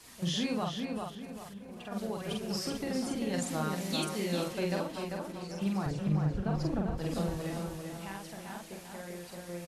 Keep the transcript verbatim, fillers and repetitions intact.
Живо, живо, работает. Супер интересно. Ездили по Идалу, снимали, снимали. Продавцом работали, подумали.